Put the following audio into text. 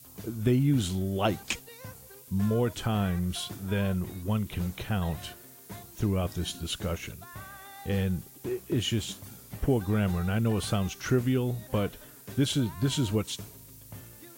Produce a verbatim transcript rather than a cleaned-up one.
they use like more times than one can count throughout this discussion. And it's just poor grammar. And I know it sounds trivial, but this is this is what's